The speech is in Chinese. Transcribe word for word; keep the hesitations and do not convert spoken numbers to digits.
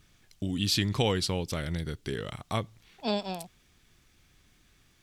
有伊辛苦的所在安尼就对啊。啊，嗯嗯。